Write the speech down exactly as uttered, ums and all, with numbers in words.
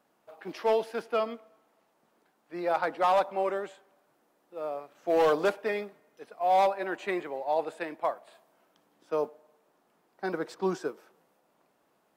control system, the uh, hydraulic motors uh, for lifting, it's all interchangeable, all the same parts. So kind of exclusive.